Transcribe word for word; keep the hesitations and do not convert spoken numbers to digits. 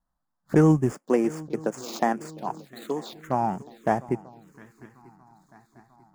Fill this place with a sandstorm so strong that it